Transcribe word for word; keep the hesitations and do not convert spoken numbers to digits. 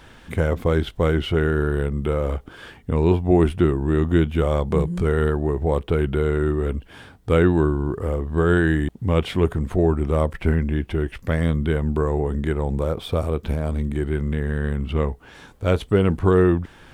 Cafe Spacer, and uh, you know, those boys do a real good job mm-hmm. up there with what they do, and they were uh, very much looking forward to the opportunity to expand Denbrough and get on that side of town and get in there, and so that's been improved.